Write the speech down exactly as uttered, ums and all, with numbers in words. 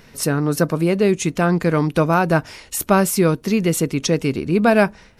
Zapovjedajući tankerom Tovada spasio trideset četiri ribara,